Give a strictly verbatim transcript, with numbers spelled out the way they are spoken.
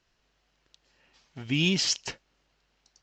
víst